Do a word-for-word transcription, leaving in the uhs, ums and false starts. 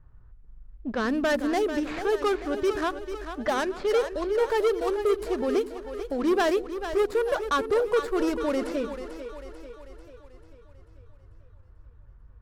গান বাজনায় বিস্ময়কর প্রতিভা গান ছেড়ে অন্য কাজে মন দিচ্ছে বলে পরিবারে প্রচন্ড আতঙ্ক ছড়িয়ে পড়েছে।